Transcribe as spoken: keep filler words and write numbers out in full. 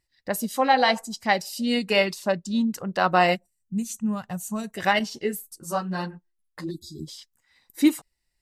dass sie voller Leichtigkeit viel Geld verdient und dabei nicht nur erfolgreich ist, sondern glücklich. Viel